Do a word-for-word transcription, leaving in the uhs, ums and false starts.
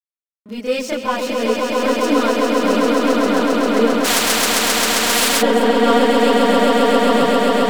വിദേശ ഭാഷകളിൽ കുറച്ച് മാത്രം